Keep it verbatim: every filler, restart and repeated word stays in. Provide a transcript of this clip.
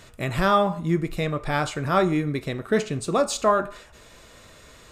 and how you became a pastor and how you even became a Christian. So let's start